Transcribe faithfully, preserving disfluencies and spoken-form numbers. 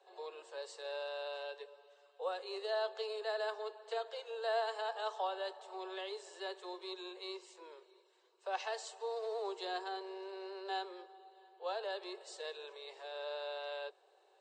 الفساد وإذا قيل له اتق الله أخذته العزة بالإثم فحسبه جهنم ولبئس المهاد.